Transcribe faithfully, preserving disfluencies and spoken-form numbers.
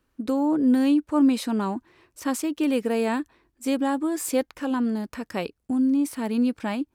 द' नै फर्मेशनाव, सासे गेलेग्राया जेब्लाबो सेट खालामनो थाखाय उननि सारिनिफ्राय